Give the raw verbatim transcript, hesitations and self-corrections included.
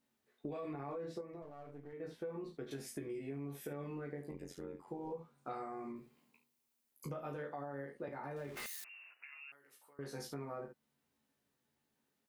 well knowledge on a lot of the greatest films, but just the medium of film, like I think it's really cool. Um, but other art, like I like art, of course. I spend a lot of